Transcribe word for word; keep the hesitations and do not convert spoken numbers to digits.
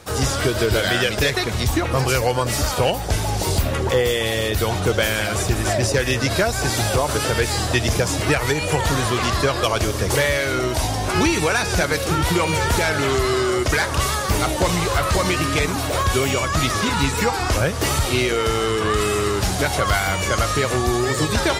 Disque de la, la médiathèque, médiathèque André Roman-Tiston. Et donc ben, c'est des spéciales dédicaces et ce soir ben, ça va être une dédicace d'Hervé pour tous les auditeurs de Radiotech. Ben, euh, oui voilà, ça va être une couleur musicale euh, black, afro-américaine, donc il y aura tous les styles bien sûr. Ouais. Et euh, j'espère que ça va, ça va faire aux, aux auditeurs.